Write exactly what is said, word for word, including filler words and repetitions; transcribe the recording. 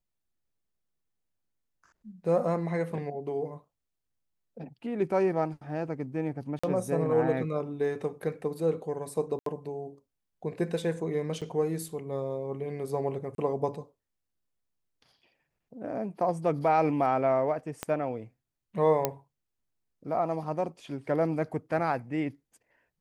ده اهم حاجة في الموضوع. احكي لي طيب عن حياتك، الدنيا كانت ماشية مثلا ازاي اقول لك معاك؟ انا اللي طب كان توزيع الكراسات ده برضو، كنت انت شايفه ايه، ماشي كويس ولا ولا ايه النظام، ولا كان فيه لخبطة؟ انت قصدك بقى على على وقت الثانوي؟ اه. لا انا ما حضرتش الكلام ده، كنت انا عديت